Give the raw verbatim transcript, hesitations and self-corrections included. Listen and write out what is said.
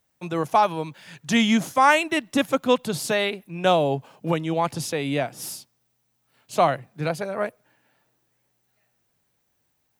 there were five of them. Do you find it difficult to say no when you want to say yes? Sorry, did I say that right?